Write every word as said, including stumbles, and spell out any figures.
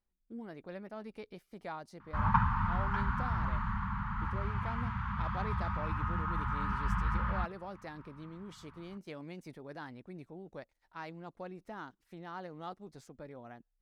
una di quelle metodiche efficaci per aumentare i tuoi income a parità poi di volume di clienti gestiti, o alle volte anche diminuisci i clienti e aumenti i tuoi guadagni, quindi comunque hai una qualità finale, un output superiore.